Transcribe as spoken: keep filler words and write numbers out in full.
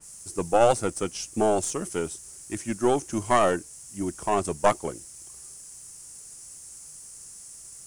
The balls had such small surface, if you drove too hard, you would cause a buckling.